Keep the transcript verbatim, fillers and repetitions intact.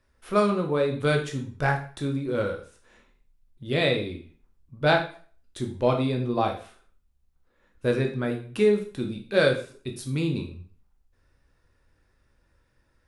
flown away virtue back to the earth, yea, back to body and life, that it may give to the earth its meaning.